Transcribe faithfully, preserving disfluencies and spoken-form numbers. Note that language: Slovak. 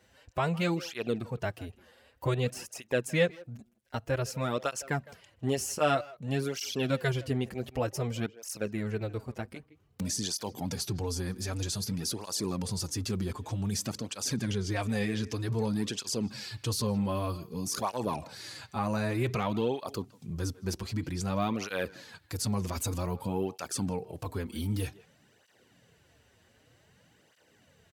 Punk je už jednoducho taký. Koniec citácie. A teraz moja otázka. Dnes sa, dnes už nedokážete myknúť plecom, že svet je už jednoducho taký? Myslím, že z toho kontextu bolo zjavné, že som s tým nesúhlasil, lebo som sa cítil byť ako komunista v tom čase, takže zjavné je, že to nebolo niečo, čo som, čo som uh, schvaľoval. Ale je pravdou, a to bez, bez pochyby priznávam, že keď som mal dvadsaťdva rokov, tak som bol, opakujem, inde.